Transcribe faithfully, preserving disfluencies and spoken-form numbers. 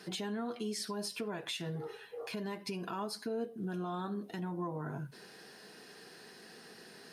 a general east-west direction connecting Osgood, Milan, and Aurora.